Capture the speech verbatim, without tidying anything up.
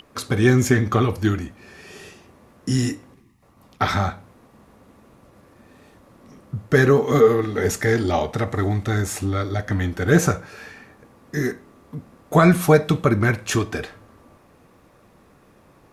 experiencia en Call of Duty. Y... Ajá. Pero uh, es que la otra pregunta es la, la que me interesa. Eh, ¿Cuál fue tu primer shooter?